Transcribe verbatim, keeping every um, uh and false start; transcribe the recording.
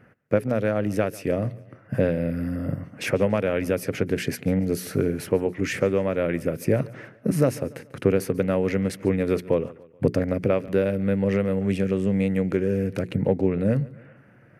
pewna realizacja, e, świadoma realizacja przede wszystkim, słowo klucz świadoma realizacja zasad, które sobie nałożymy wspólnie w zespole. Bo tak naprawdę my możemy mówić o rozumieniu gry takim ogólnym,